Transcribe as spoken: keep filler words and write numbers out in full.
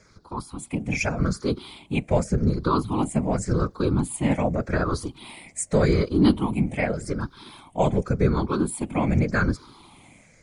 kosovske državnosti i posebnih dozvola za vozila kojima se roba prevozi stoje i na drugim prelazima. Odluka bi mogla da se promeni danas.